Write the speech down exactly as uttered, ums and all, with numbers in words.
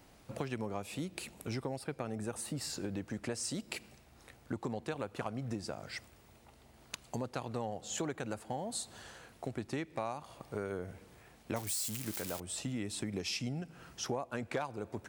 Approche démographique, je commencerai par un exercice des plus classiques, le commentaire de la pyramide des âges, en m'attardant sur le cas de la France, complété par euh, la Russie, le cas de la Russie et celui de la Chine, soit un quart de la population